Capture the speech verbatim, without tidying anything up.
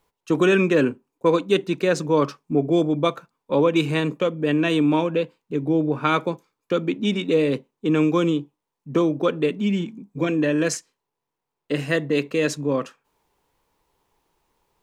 cukalel ngel koko ƴetti kees goto mo goobu baka o waɗi hen toɓɓe nayi mawɗe ɗe goobu haako toɓɓe ɗiɗi ɗe ina ngoni dow goɗɗe ɗiɗi gonɗe less e hedde kees goto